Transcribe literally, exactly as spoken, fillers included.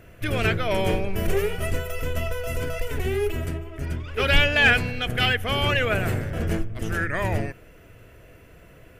Do you wanna go home to the land of California? When I, I sit home.